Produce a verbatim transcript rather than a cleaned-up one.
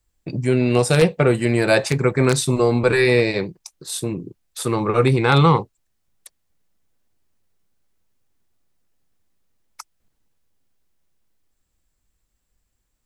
Jun- no sabes, pero Junior H creo que no es su nombre, su, su nombre original, ¿no?